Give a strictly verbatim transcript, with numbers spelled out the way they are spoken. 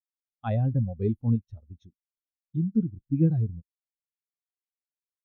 അയാളുടെ മൊബൈൽ ഫോണിൽ ഛർദ്ദിച്ചു. എന്തൊരു വൃത്തികേടായിരുന്നു!